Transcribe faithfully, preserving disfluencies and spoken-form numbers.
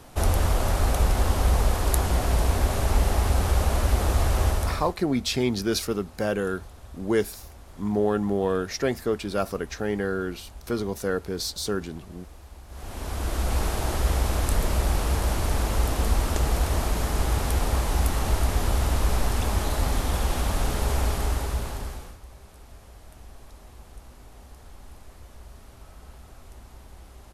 How can we change this for the better with more and more strength coaches, athletic trainers, physical therapists, surgeons?